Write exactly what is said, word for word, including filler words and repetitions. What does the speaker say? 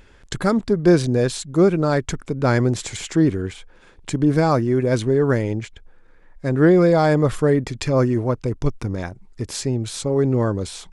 To come to business, Good and I took the diamonds to Streeter's, to be valued as we arranged, and really I am afraid to tell you what they put them at. It seems so enormous.